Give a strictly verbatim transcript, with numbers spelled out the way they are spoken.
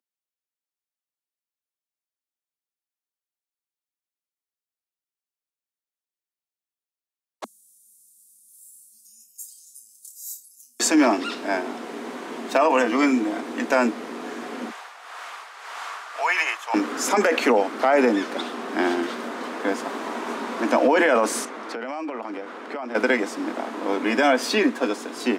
있으면 예, 작업을 해주겠는데 일단 오일이 좀 삼백 킬로미터 가야 되니까 예, 그래서 일단 오일이라도 저렴한 걸로 한 개 교환해 드리겠습니다. 어, 리데널 C이 터졌어요. C